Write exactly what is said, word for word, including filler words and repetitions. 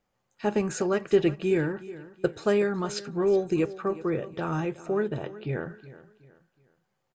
Having selected a gear, the player must roll the appropriate die for that gear.